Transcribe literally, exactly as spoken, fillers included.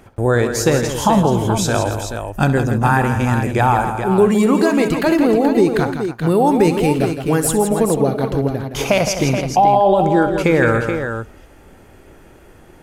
where it says, humble yourselves under the mighty hand of God. Casting all of your care